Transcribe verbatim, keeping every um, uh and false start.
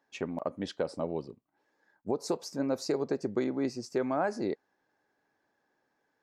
чем от мешка с навозом. Вот, собственно, все вот эти боевые системы Азии,